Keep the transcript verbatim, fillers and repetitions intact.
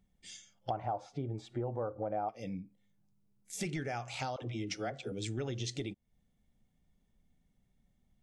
on how Steven Spielberg went out and figured out how to be a director. It was really just getting